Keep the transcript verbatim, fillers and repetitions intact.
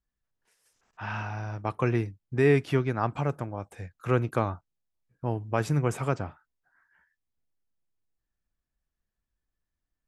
아, 막걸리. 내 기억엔 안 팔았던 것 같아. 그러니까, 어, 맛있는 걸 사가자.